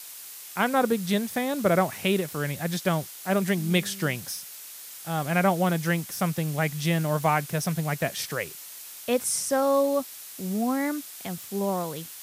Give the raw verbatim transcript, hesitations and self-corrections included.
I'm not a big gin fan, but I don't hate it for any. I just don't. I don't drink mixed drinks, um, and I don't want to drink something like gin or vodka, something like that straight. It's so warm and florally.